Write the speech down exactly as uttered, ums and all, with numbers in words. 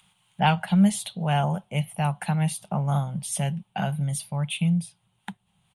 Thou comest well if thou comest alone, said of misfortunes.